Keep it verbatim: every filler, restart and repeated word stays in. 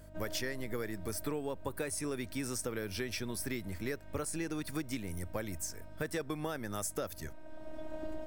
В отчаянии, говорит Быстрова, пока силовики заставляют женщину средних лет проследовать в отделение полиции. Хотя бы мамин оставьте.